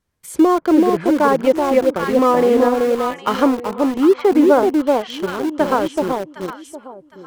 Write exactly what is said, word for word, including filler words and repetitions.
अस्माकं गृहकार्यस्य परिमाणेन अहम् अहम् ईषदिव श्रान्तः अस्मि।